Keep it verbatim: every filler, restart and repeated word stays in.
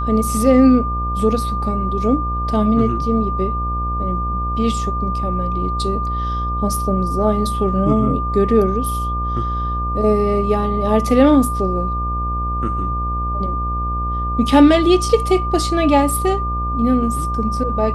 Hani sizi en zora sokan durum tahmin Hı hı. ettiğim gibi hani birçok mükemmeliyetçi hastamızda aynı Hı sorunu hı. görüyoruz. Hı Ee, Yani erteleme hastalığı. hı. Hı. Hani mükemmelliyetçilik tek başına gelse inanın Hı hı. sıkıntı. Belki